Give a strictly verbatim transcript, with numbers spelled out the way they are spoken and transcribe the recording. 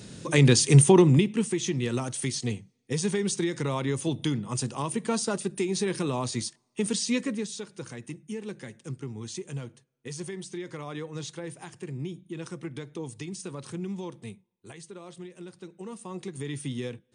Eindes en vorm nie professionele advies nie. S F M Streekradio voldoen aan Suid-Afrika se advertensieregulasies en verseker deursigtigheid en eerlikheid in promosie-inhoud. S F M Streekradio onderskryf egter nie enige produkte of dienste wat genoem word nie. Luisteraars moet die inligting onafhanklik verifieer